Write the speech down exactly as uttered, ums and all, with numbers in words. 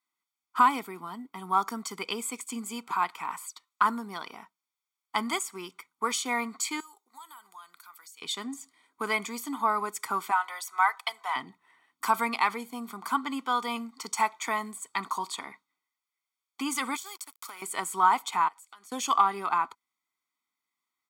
Hi everyone, and welcome to the A sixteen Z podcast. I'm Amelia. And this week, we're sharing two one-on-one conversations with Andreessen Horowitz co-founders Mark and Ben, covering everything from company building to tech trends and culture. These originally took place as live chats on social audio app